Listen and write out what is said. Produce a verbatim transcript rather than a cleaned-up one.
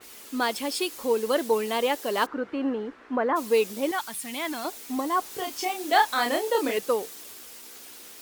माझ्याशी खोलवर बोलणाऱ्या कलाकृतींनी मला वेढलेलं असण्यानं मला प्रचंड आनंद मिळतो.